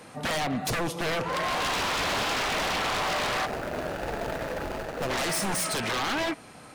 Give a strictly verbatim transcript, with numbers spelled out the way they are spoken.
damn toaster. The license to drive?